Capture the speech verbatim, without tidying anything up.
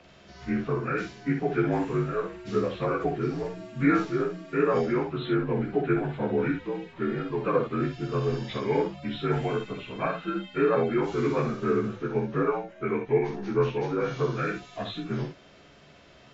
Internet y Pokémon Trainer de la saga Pokémon. Bien, bien, era obvio que siendo mi Pokémon favorito, teniendo características de luchador y ser un buen personaje, era obvio que lo iba a meter en este conteo, pero todo el universo odia a Internet, así que no.